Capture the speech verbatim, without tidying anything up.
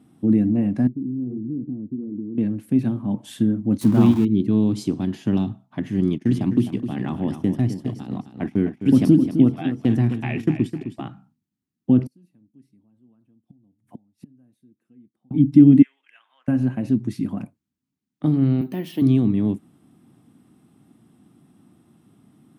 榴莲类，但是因为热带这个榴莲非常好吃，我知道。所以你就喜欢吃了，还是你之前不喜欢，然后现在喜欢了，还是之前不喜欢，现在还是不喜欢？我之前不喜欢是完全碰都不碰，现在是可以碰一丢丢，然后但是还是不喜欢。嗯，但是你有没有